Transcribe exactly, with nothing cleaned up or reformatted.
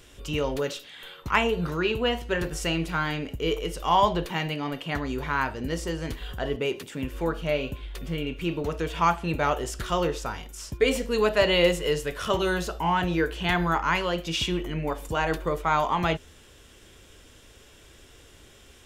deal, which I agree with, but at the same time, it, it's all depending on the camera you have, and this isn't a debate between four K and ten eighty p, but what they're talking about is color science. Basically what that is, is the colors on your camera. I like to shoot in a more flatter profile on my